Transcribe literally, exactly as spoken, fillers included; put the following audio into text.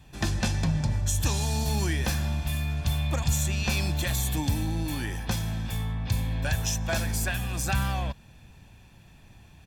Stůj, prosím tě, stůj, ten šperk jsem vzal.